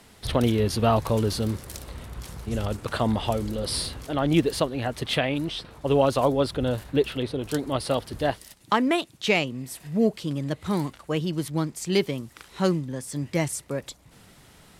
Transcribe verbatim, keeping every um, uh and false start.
twenty years of alcoholism. You know, I'd become homeless, and I knew that something had to change. Otherwise, I was going to literally sort of drink myself to death. I met James walking in the park where he was once living, homeless and desperate.